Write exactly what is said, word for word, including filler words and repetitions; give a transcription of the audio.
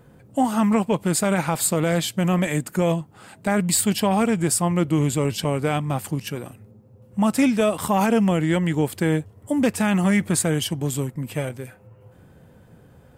او همراه با پسر هفت سالش به نام ادگار در بیست و چهارم دسامبر دو هزار و چهارده مفقود شدند. ماتیلدا خواهر ماریا میگفته اون به تنهایی پسرشو بزرگ میکرده.